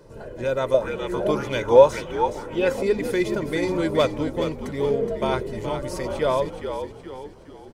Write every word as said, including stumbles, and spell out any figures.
gerava futuros negócios, e assim ele fez também no Iguatu, quando criou o Parque João Vicente Alves,